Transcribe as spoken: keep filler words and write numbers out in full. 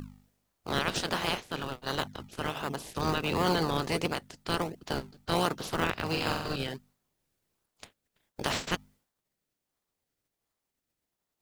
معرفش ده هيحصل ولا لأ بصراحة، بس هما بيقولوا إن المواضيع دي بقت تتطور تتطور بسرعة أوي أوي يعني. ده